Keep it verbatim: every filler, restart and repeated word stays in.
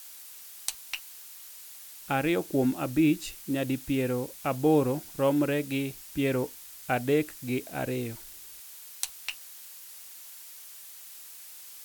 Ariyo kuom abich nyadi piero aboro romre gi piero adek gi ariyo.